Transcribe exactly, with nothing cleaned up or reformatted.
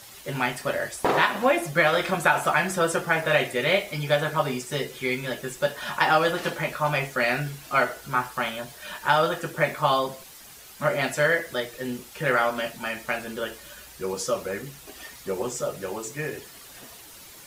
in my Twitter. So that voice barely comes out, so I'm so surprised that I did it, and you guys are probably used to hearing me like this, but I always like to prank call my friend, or my friend. I always like to prank call or answer, like, and kid around with my, my friends and be like, yo, what's up, baby? Yo, what's up? Yo, what's good?